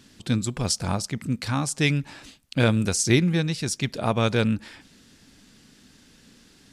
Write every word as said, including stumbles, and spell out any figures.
den Superstar. Es gibt ein Casting, ähm, das sehen wir nicht. Es gibt aber dann